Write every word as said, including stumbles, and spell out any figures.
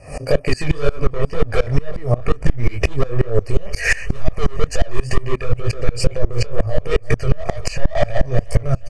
अगर किसी भी जगह पे बहुत गर्मियाँ भी वहाँ पे इतनी मीठी गर्मियाँ होती हैं, यहाँ पे चालीस डिग्री टेम्परेचर ऐसा टेम्परेचर, वहाँ पे इतना अच्छा आराम लगता है ना